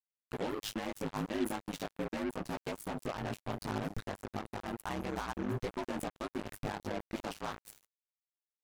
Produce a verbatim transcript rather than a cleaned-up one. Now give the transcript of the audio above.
Grundschmelzen handeln, sagt die Stadt Koblenz und hat gestern zu einer spontanen Pressekonferenz eingeladen. Der Koblenzer Brückenexperte Peter Schwarz.